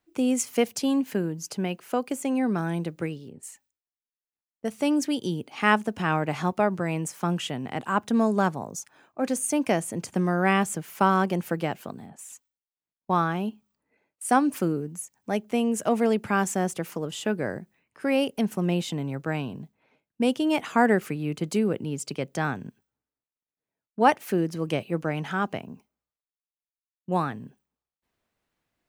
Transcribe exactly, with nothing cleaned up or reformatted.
These fifteen foods to make focusing your mind a breeze. The things we eat have the power to help our brains function at optimal levels or to sink us into the morass of fog and forgetfulness. Why? Some foods, like things overly processed or full of sugar, create inflammation in your brain, making it harder for you to do what needs to get done. What foods will get your brain hopping? one.